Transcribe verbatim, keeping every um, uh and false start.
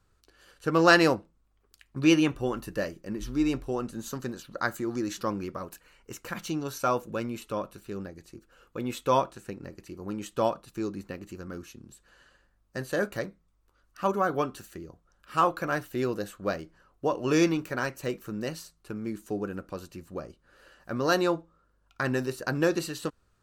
So millennial, really important today, and it's really important and something that I feel really strongly about, is catching yourself when you start to feel negative, when you start to think negative, and when you start to feel these negative emotions. And say, okay, how do I want to feel? How can I feel this way? What learning can I take from this to move forward in a positive way? And millennial, I know this. I know this is something